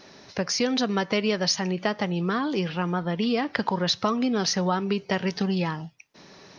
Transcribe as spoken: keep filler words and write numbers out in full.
Inspeccions en matèria de sanitat animal i ramaderia que corresponguin al seu àmbit territorial.